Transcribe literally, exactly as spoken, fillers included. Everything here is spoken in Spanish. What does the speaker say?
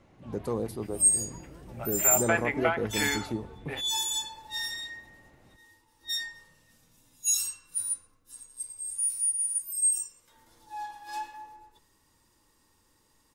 de todo esto, de, de, de, de lo rápido que es el impulsivo.